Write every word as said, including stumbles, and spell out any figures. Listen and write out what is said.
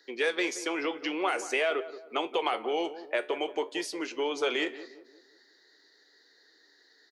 Dia é vencer um jogo de um a zero, não tomar gol, é, tomou pouquíssimos gols ali.